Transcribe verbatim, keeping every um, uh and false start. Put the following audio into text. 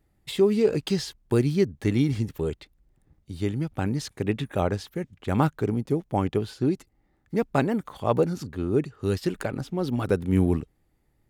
Show یہ أکس پریہ دلیلہ ہٕنٛدۍ پٲٹھۍ ییٚلہ مےٚ پننس کریڈٹ کارڈس پیٹھ جمع کٔرمٕتیو پوینٹو سۭتۍ مےٚ پننین خوابن ہٕنٛز گٲڑۍ حٲصل کرنس منٛز مدد میُول۔